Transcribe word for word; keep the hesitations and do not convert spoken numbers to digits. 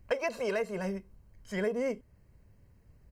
ไอ้แกสีอะไรสีอะไรสีอะไรดี